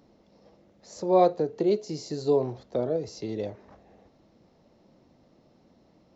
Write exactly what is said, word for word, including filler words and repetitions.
сваты третий сезон вторая серия